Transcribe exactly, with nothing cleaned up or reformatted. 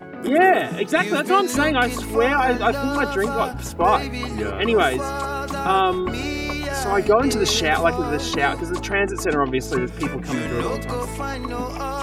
Yeah, exactly. That's what I'm saying. I swear, I, I think my drink got spiked. Yeah. Anyways, um, so I go into the shower, like the shower, because the transit centre, obviously, there's people coming through it all the time.